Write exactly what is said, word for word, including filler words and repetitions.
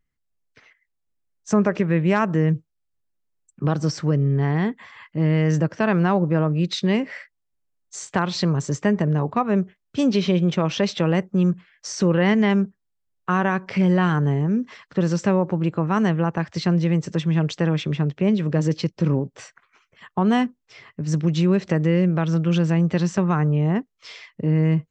Są takie wywiady bardzo słynne z doktorem nauk biologicznych, starszym asystentem naukowym, pięćdziesięciosześcioletnim Surenem Arakelanem, które zostały opublikowane w latach tysiąc dziewięćset osiemdziesiąt cztery do osiemdziesiąt pięć w gazecie Trud. One wzbudziły wtedy bardzo duże zainteresowanie